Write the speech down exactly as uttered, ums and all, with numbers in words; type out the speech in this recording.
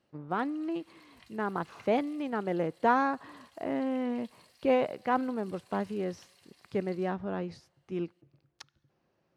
βάνει, να μαθαίνει, να μελετά ε, και κάνουμε προσπάθειες και με διάφορα στυλ